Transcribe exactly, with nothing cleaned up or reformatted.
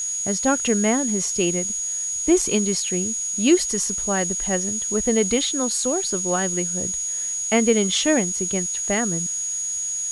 As Doctor Mann has stated, this industry used to supply the peasant with an additional source of livelihood and an insurance against famine.